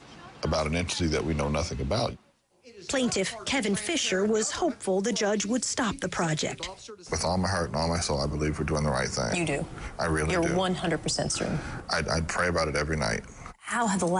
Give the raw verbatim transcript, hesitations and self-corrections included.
about an entity that we know nothing about. Plaintiff Kevin Fisher was hopeful the judge would stop the project. With all my heart and all my soul, I believe we're doing the right thing. You do? I really You're do. You're one hundred percent certain? I'd, I'd pray about it every night. How have the